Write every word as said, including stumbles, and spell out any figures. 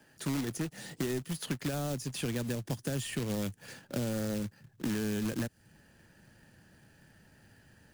tout le monde était, il y avait plus ce truc-là, tu sais, tu regardes des reportages sur euh, euh, le, la, la